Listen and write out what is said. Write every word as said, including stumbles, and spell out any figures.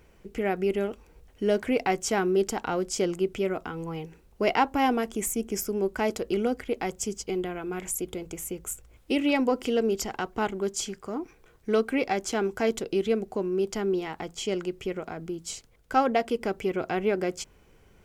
piero abiriyo lokri acham mita auchiel gi piero ang'wen. We apaya ma Kisii Kisumu kaeto ilokri achich e ndara mar C twenty-six. Iriembo kilomita apar gochiko, lokri acham kaeto iriemb kuom mita mia achiel gi piero abich. Kao dakika piero ariyo gachiel.